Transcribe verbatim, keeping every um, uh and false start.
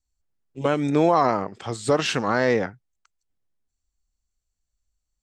ممنوعة، متهزرش معايا.